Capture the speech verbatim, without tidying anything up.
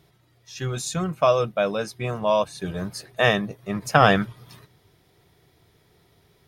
She was soon followed by lesbian law students and, in time.